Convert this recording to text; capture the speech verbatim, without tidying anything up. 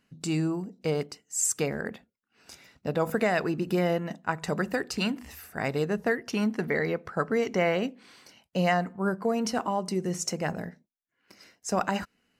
Do it scared. Now, don't forget, we begin October thirteenth, Friday the thirteenth, a very appropriate day, and we're going to all do this together. So I